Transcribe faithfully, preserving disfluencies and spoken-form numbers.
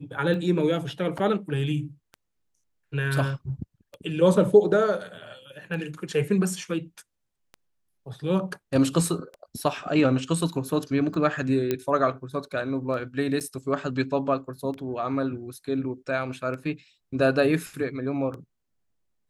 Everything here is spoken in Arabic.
على القيمه ويعرف يشتغل فعلا قليلين. احنا صح. اللي وصل فوق ده آه، احنا اللي شايفين بس شويه. وصل لك؟ هي مش قصة صح أيوة، مش قصة كورسات. ممكن واحد يتفرج على الكورسات كأنه بلا- بلاي ليست، وفي واحد بيطبق الكورسات وعمل وسكيل وبتاع ومش عارف ايه. ده ده يفرق مليون مرة.